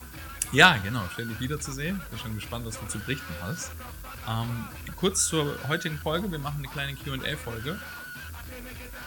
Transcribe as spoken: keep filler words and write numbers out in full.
Ja, genau. Schön, dich wiederzusehen. Bin schon gespannt, was du zu berichten hast. Ähm, kurz zur heutigen Folge. Wir machen eine kleine Q und A-Folge.